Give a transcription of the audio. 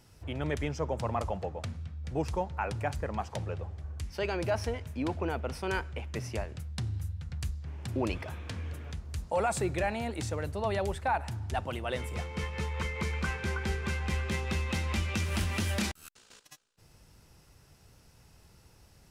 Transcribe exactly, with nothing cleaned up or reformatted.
Y no me pienso conformar con poco. Busco al caster más completo. Soy Kamikaze y busco una persona especial. Única. Hola, soy Craniel y sobre todo voy a buscar la polivalencia.